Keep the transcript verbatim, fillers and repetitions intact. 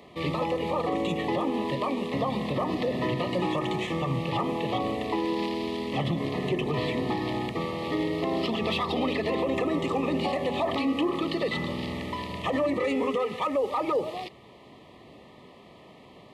Ribateli forti, tante, tante, tante, tante, ribateli forti, tante, tante, tante. Laggiù, dietro quel fiume. Shukri Pasha comunica telefonicamente con ventisette forti in turco e tedesco. Fallo Ibrahim Rudolf, fallo, fallo!